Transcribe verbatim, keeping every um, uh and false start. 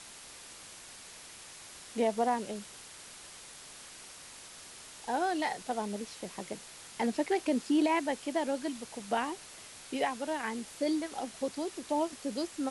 دي عبارة عن ايه؟ اه لا طبعا ماليش في الحاجات دي. انا فاكرة كان في لعبة كده راجل بقبعة، بيبقى عبارة عن سلم او خطوط وتقعد تدوس